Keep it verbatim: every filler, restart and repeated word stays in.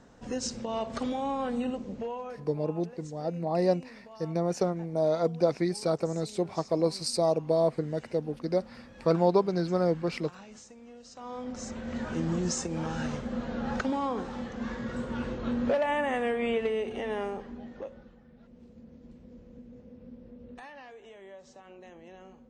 يبقى مربوط بميعاد معين، ان مثلا ابدا فيه الساعه تمانية الصبح اخلص الساعه أربعة في المكتب وكده، فالموضوع بالنسبه لي مبيبقاش لطيف.